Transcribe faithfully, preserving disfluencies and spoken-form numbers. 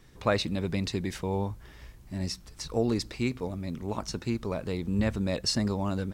A place you'd never been to before, and it's, it's all these people. I mean, lots of people out there. You've never met a single one of them.